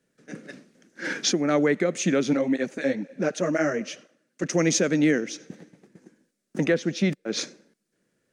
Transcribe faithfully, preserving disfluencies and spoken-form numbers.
So when I wake up, she doesn't owe me a thing. That's our marriage for twenty-seven years. And guess what she does?